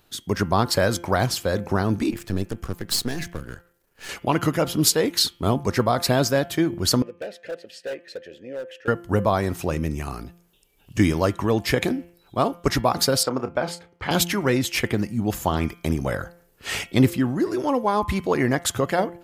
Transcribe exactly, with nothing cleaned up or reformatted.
ButcherBox has grass-fed ground beef to make the perfect smash burger. Want to cook up some steaks? Well, ButcherBox has that too, with some of the best cuts of steak such as New York strip, ribeye, and filet mignon. Do you like grilled chicken? Well, ButcherBox has some of the best pasture-raised chicken that you will find anywhere. And if you really want to wow people at your next cookout,